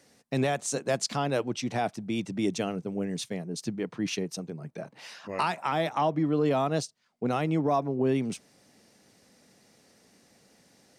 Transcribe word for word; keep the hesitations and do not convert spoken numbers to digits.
And that's that's kind of what you'd have to be to be a Jonathan Winters fan, is to be, appreciate something like that. Right. I, I, I'll be really honest. When I knew Robin Williams